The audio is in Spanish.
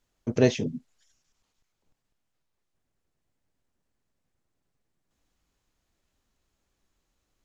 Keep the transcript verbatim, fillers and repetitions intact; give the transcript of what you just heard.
el precio.